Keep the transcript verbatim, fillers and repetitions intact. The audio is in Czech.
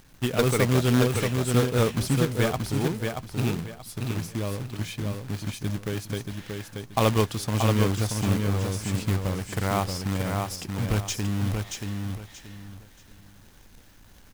Ale samozřejmě, samozřejmě, myslím, že dvě a půl, dvě a půl se to vysílalo, to vysílalo, myslím, že teď Play Stay, ale bylo to samozřejmě úžasné, všichni vypadali krásně, krásně, oblečení, oblečení.